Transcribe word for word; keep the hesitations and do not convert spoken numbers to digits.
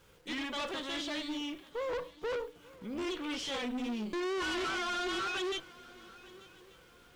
Il est pas très shiny. Nique le shiny.